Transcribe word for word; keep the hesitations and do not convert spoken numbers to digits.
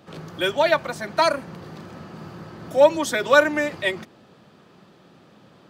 Les voy a presentar cómo se duerme en